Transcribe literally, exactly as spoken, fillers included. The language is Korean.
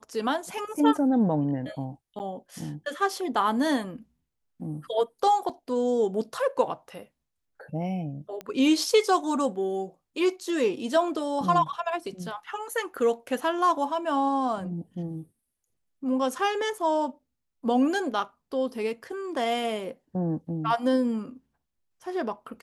먹지만 생선 생선은 먹는. 어. 어. 응. 근데 사실 나는 응. 그 어떤 것도 못할 것 같아. 그래. 어, 뭐 일시적으로 뭐 일주일 이 정도 하라고 응. 하면 할 수 응. 있지만 평생 그렇게 살라고 하면 응. 응. 뭔가 삶에서 먹는 낙도 되게 큰데 응. 응. 나는 사실 막 그렇게